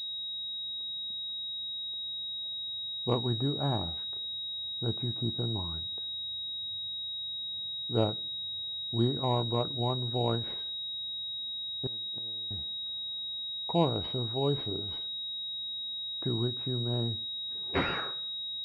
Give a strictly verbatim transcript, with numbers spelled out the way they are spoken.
But we do ask that you keep in mind that we are but one voice in a chorus of voices to which you may